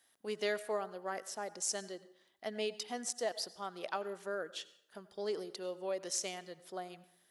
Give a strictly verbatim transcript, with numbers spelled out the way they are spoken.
We therefore on the right side descended, and made ten steps upon the outer verge, completely to avoid the sand and flame.